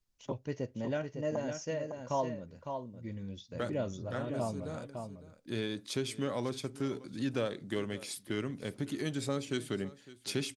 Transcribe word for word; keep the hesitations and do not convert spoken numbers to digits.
sohbet etmeler sohbet nedense, nedense kalmadı, kalmadı günümüzde. Ben, Biraz daha ben kalmadı, mesela kalmadı. E, Çeşme Alaçatı'yı da görmek istiyorum. E, peki önce sana şey sorayım. Çeşme